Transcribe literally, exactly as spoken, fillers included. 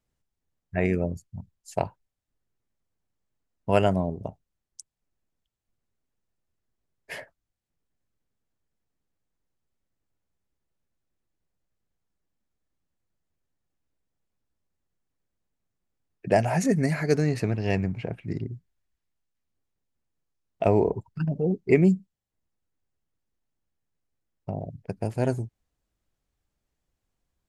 ايوه صح صح. ولا انا والله. ده انا حاسس ان هي حاجه دنيا سمير غانم، مش عارف ليه. او اختها بقى ايمي. اه تكاثرت.